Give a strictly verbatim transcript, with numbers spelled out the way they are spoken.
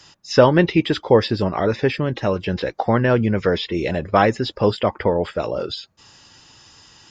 Selman teaches courses on artificial intelligence at Cornell University and advises postdoctoral fellows.